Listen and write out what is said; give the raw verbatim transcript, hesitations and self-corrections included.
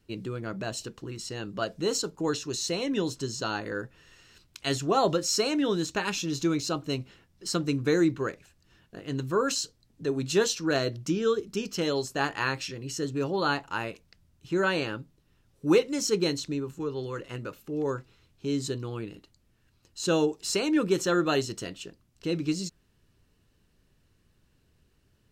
and doing our best to please him. But this, of course, was Samuel's desire as well. But Samuel in this passion is doing something, something very brave. And the verse that we just read deal, details that action. He says, behold, I, I, here I am, witness against me before the Lord and before his anointed. So Samuel gets everybody's attention, okay, because he's